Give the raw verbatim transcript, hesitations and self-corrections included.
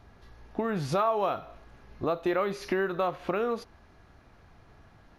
Kurzawa, lateral esquerdo da França.